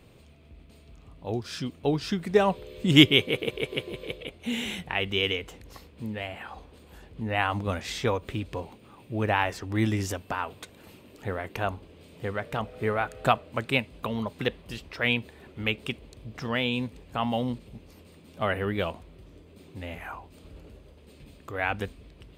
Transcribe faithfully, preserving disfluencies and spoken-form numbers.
Oh, shoot. Oh, shoot. Get down. Yeah. I did it. Now. Now I'm going to show people what I's really is about. Here I come. Here I come. Here I come again. Gonna flip this train. Make it drain. Come on. Alright, here we go. Now. Grab the